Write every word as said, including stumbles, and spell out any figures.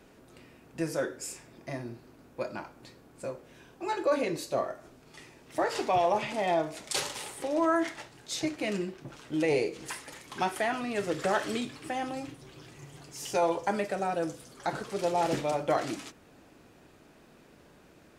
desserts and whatnot. So I'm going to go ahead and start. First of all, I have four chicken legs. My family is a dark meat family, so I make a lot of, I cook with a lot of uh, dark meat.